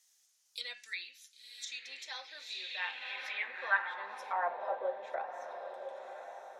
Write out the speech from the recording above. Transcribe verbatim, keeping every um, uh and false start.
In a brief, she detailed her view that museum collections are a public trust.